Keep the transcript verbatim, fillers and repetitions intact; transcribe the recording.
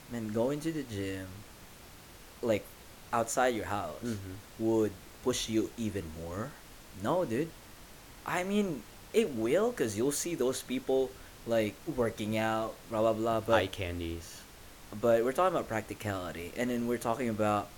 Man, going to the gym, like outside your house, Mm-hmm. would push you even more. No, dude. I mean, it will, because you'll see those people like working out, blah blah blah. Eye But candies. but we're talking about practicality, and then we're talking about